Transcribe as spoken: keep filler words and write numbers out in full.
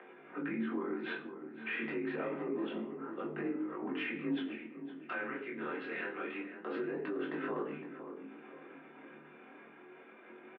With these words, she takes out of her bosom a paper which she gives me. I recognize the handwriting as Eletto Stefani.